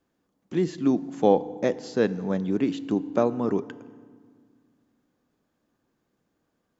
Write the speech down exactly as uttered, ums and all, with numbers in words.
Please look for Edson when you reach to Palmer Road.